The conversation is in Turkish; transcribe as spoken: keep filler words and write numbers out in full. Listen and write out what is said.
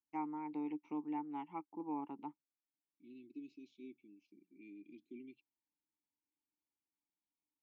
Yanlarda öyle problemler. Haklı bu arada. Aynen, bir de mesela şey yapıyorum işte. E, alkolün